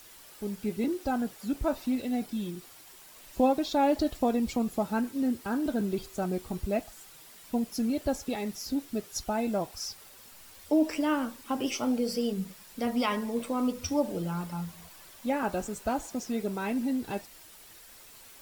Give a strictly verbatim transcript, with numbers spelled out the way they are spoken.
und gewinnt damit super viel Energie. Vorgeschaltet vor dem schon vorhandenen anderen Lichtsammelkomplex funktioniert das wie ein Zug mit zwei Loks. Oh klar, habe ich schon gesehen. Da wie ein Motor mit Turbolader. Ja, das ist das, was wir gemeinhin als